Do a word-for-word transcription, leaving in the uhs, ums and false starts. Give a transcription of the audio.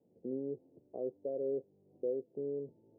E, R Setter, their team,